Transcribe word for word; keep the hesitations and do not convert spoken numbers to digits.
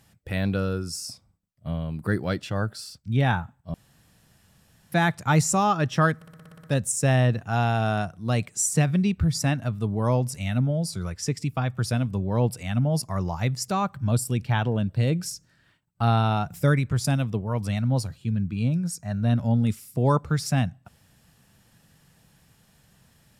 pandas, um, great white sharks. Yeah. Um, In fact, I saw a chart that said uh, like seventy percent of the world's animals, or like sixty-five percent of the world's animals are livestock, mostly cattle and pigs. Uh, thirty percent of the world's animals are human beings, and then only four percent